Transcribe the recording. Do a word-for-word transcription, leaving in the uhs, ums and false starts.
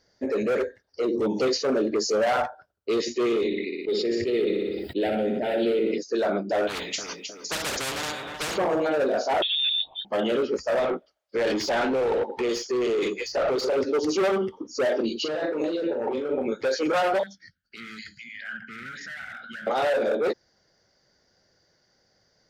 entender el contexto en el que se da este, pues este lamentable, este lamentable hecho. Esta persona, toda una de las compañeros que estaban realizando este, esta puesta a disposición, se atrinchera con ella, como bien lo comenté hace un rato, y, y ante esa llamada de la